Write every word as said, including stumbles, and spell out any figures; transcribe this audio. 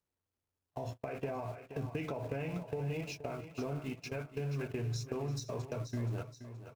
Auch bei der The Bigger Bang Tournee stand Blondie Chaplin mit den Stones auf der Bühne.